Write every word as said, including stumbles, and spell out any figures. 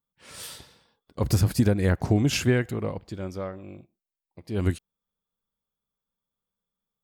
ob das auf die dann eher komisch wirkt oder ob die dann sagen, ob die dann wirklich